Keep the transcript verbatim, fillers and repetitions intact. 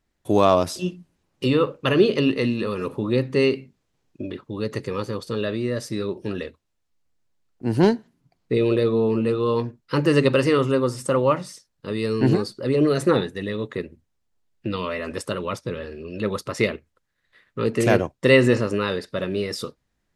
jugabas? Y, y yo, para mí, el, el, bueno, el juguete, mi juguete que más me gustó en la vida ha sido un Lego. Ujú, Sí, un Lego, un Lego. Antes de que aparecieran los Legos de Star Wars, había ujú. unos, había unas naves de Lego que no eran de Star Wars, pero eran un Lego espacial. ¿No? Y tenía Claro. tres de esas naves. Para mí eso.